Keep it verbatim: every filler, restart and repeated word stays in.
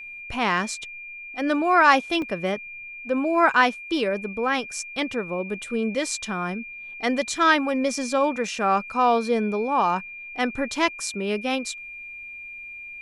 passed, and the more I think of it, the more I fear the blank interval between this time and the time when Missus Oldershaw calls in the law and protects me against